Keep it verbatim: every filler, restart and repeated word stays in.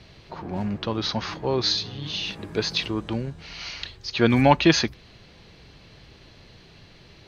Cool, un moteur de sang-froid aussi, des bastillodons. Ce qui va nous manquer, c'est